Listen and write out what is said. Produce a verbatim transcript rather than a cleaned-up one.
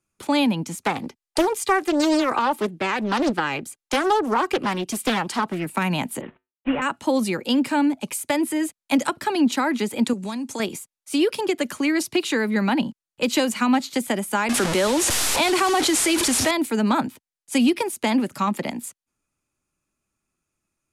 Planning to spend. Don't start the new year off with bad money vibes. Download Rocket Money to stay on top of your finances. The app pulls your income, expenses, and upcoming charges into one place, so you can get the clearest picture of your money. It shows how much to set aside for bills and how much is safe to spend for the month, so you can spend with confidence.